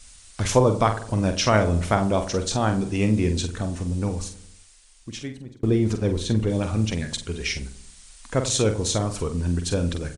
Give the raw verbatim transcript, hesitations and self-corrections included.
I followed back on their trail and found after a time that the Indians had come from the north, which leads me to believe that they were simply on a hunting expedition, cut a circle southward and then returned to their